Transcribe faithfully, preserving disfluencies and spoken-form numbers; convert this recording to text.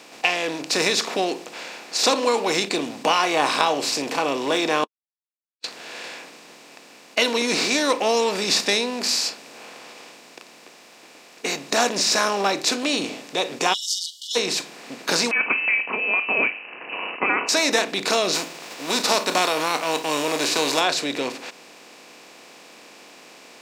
And to his quote, somewhere where he can buy a house and kind of lay down. And when you hear all of these things, it doesn't sound like, to me, that Dallas place, because he say that because we talked about it on, our, on one of the shows last week of